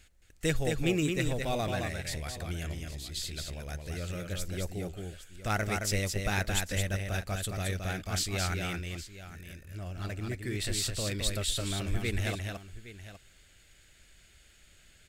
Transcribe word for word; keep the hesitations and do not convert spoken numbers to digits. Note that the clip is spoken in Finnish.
teho, teho, mini-tehopalvelijaksi vaikka mieluummin siis sillä tavalla, että jos oikeasti joku tarvitsee joku päätös tehdä tai katsotaan jotain asiaa, niin, niin no, ainakin nykyisessä toimistossa on hyvin helppo